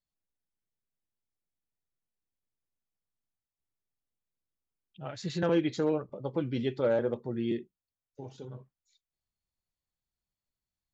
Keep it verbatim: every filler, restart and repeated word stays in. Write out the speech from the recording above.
Ah, sì, sì, no, ma io dicevo, dopo il biglietto aereo, dopo lì, forse no.